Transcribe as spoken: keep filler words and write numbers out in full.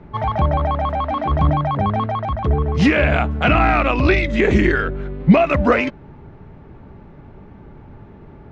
Yeah, and I ought to leave you here, mother brain.